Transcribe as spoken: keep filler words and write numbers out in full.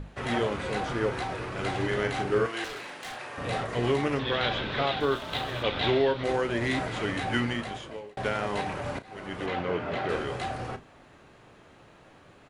Steel, as we mentioned earlier. Aluminum, brass, and copper absorb more of the heat, so you do need to slow it down when you're doing those materials.